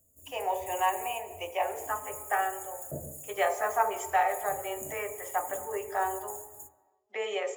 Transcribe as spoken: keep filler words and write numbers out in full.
que emocionalmente ya lo está afectando, que ya esas amistades realmente te están perjudicando, ve y es